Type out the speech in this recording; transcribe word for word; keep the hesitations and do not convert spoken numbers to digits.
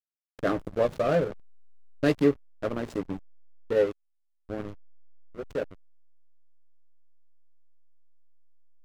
down for Bluff Side. Thank you. Have a nice evening, day, morning, whichever.